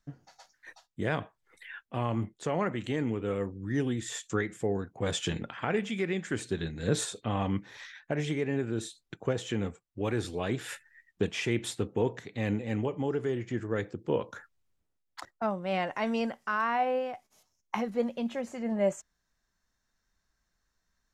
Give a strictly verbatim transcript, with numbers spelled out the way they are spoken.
Yeah. Um, so I want to begin with a really straightforward question. How did you get interested in this? Um, how did you get into this question of what is life that shapes the book, and, and what motivated you to write the book? Oh, man. I mean, I have been interested in this